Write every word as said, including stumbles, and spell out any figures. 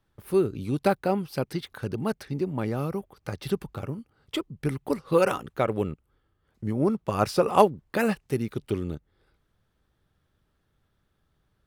ف یوتاہ کم سطحٕچ خدمت ہٕنٛد معیارک تجربہٕ کرن چھ بالکل حیران کروُن۔ میون پارسل آو غلط طریقہٕ تُلنہٕ!